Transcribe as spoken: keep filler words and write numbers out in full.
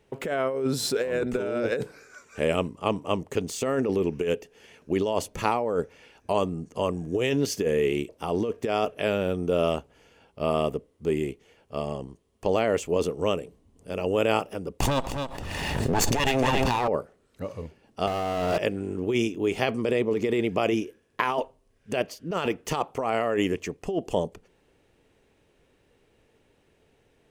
cows and. Uh, hey, I'm I'm I'm concerned a little bit. We lost power on on Wednesday. I looked out and uh, uh, the the um, Polaris wasn't running, and I went out and the pump was getting no power. Uh-oh. Uh, and we we haven't been able to get anybody out. That's not a top priority. That your pool pump.